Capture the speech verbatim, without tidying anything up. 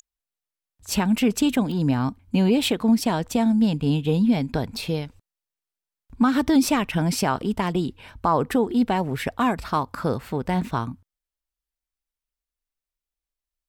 强制接种疫苗，纽约市公校将面临人员短缺。曼哈顿下城小意大利保住一百五十二套可负担房。